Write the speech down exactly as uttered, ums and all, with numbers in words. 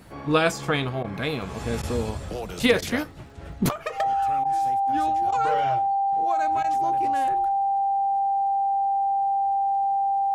Last train home. Damn. Okay, so P S three. Yo, what? What am I looking at?